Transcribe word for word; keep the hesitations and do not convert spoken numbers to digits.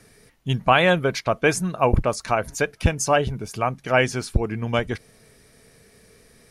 In Bayern wird stattdessen auch das Kfz-Kennzeichen des Landkreises vor die Nummer gestellt.